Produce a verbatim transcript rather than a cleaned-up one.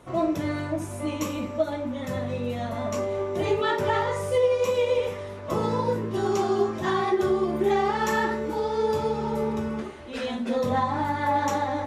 kau ngasih penyayang. Terima kasih untuk anugerah-Mu yang telah